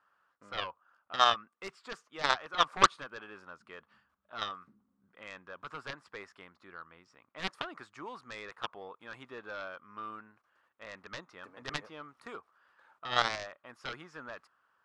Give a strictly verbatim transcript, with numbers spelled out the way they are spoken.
So um, it's just yeah, it's unfortunate that it isn't as good. Um, and uh, but those End Space games, dude, are amazing. And it's funny because Jules made a couple. You know, he did uh, Moon and Dementium, Dementium and Dementium yeah. two. Uh, and so he's in that.